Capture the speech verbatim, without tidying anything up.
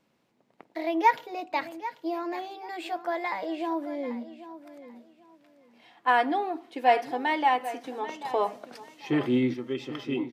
Regarde les tartes. Il y en a une au chocolat et j'en veux une. Ah non, tu vas être malade si tu manges trop. Chérie, je vais chercher